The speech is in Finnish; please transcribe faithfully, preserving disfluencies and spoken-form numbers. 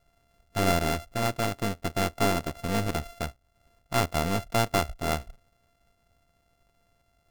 Yläryyttävä tai kilppityö koulutuksen yhdessä alkaa myös tapahtua.